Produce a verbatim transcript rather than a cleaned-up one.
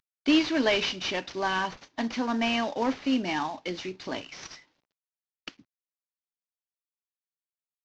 These relationships last until a male or female is replaced.